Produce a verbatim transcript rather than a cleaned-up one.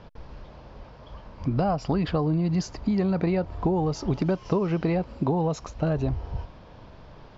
Да, слышал, у нее действительно приятный голос, у тебя тоже приятный голос, кстати.